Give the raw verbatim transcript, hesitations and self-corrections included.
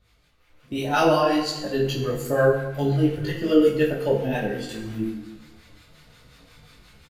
The Allies tended to refer only particularly difficult matters to Newton.